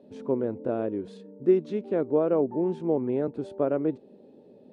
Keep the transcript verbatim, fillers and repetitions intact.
Os comentários. Dedique agora alguns momentos para meditar.